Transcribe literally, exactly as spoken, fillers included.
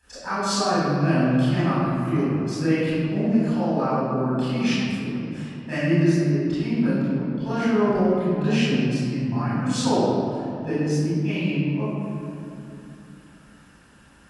Outside of them cannot be feelings. They can only call out or occasion feeling, and it is the attainment of pleasurable conditions in mind or soul that is the aim of